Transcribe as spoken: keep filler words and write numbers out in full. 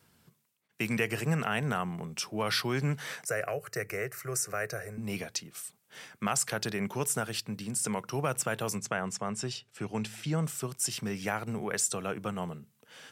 Wegen der geringen Einnahmen und hoher Schulden sei auch der Geldfluss weiterhin negativ. Musk hatte den Kurznachrichtendienst im Oktober zweitausendzweiundzwanzig für rund vierundvierzig Milliarden U S-Dollar übernommen.